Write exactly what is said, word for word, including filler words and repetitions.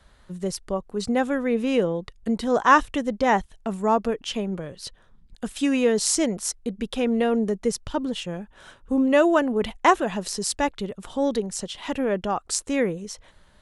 of this book was never revealed until after the death of Robert Chambers. A few years since, it became known that this publisher, whom no one would ever have suspected of holding such heterodox theories,